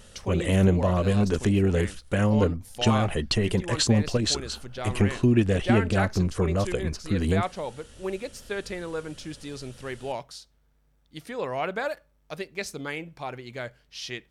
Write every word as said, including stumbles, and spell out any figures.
When Anne and Bob entered the theater, they found that John had taken excellent places and concluded that he had got them for nothing through the foul trouble. But when he gets thirteen, eleven, two steals and three blocks, you feel all right about it. I think, guess the main part of it, you go, shit,